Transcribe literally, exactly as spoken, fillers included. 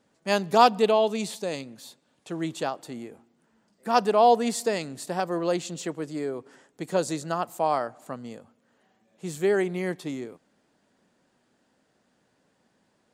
Man, God did all these things to reach out to you. God did all these things to have a relationship with you because He's not far from you. He's very near to you.